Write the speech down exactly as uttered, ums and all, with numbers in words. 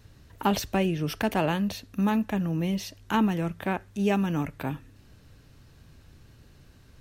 Als Països Catalans manca només a Mallorca i a Menorca.